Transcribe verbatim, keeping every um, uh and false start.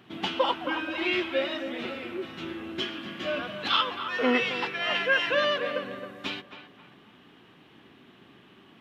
Believe in me. Don't believe in me.